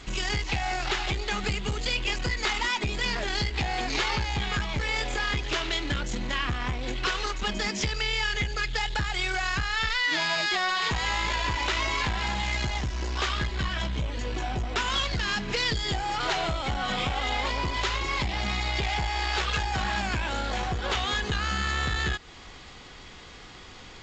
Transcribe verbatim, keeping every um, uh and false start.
Good girl, and don't be bougie, 'cause tonight I need a hood girl. You and my friends ain't coming out tonight. I'ma put that Jimmy on and rock that body right. Yeah, yeah. On my pillow, on my pillow.